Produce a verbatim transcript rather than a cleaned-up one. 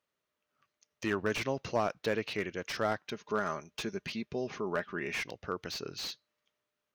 The original plot dedicated a tract of ground to the people for recreational purposes.